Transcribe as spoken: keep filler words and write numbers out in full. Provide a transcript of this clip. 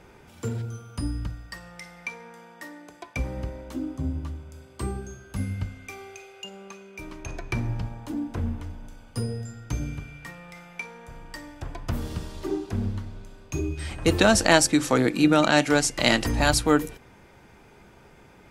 It does ask you for your email address and password.